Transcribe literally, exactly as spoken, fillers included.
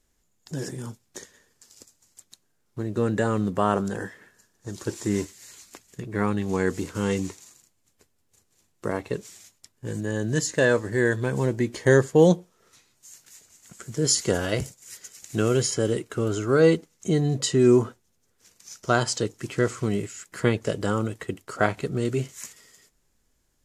There we go. I'm going to go down the bottom there and put the, the grounding wire behind bracket. And then this guy over here, might want to be careful for this guy. Notice that it goes right into plastic. Be careful when you crank that down, it could crack it maybe.